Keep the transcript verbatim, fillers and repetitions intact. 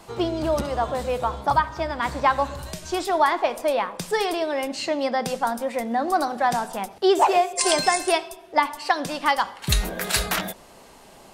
冰又绿的贵妃装。走吧，现在拿去加工。其实玩翡翠呀，最令人痴迷的地方就是能不能赚到钱，一千变三千。来，上机开港。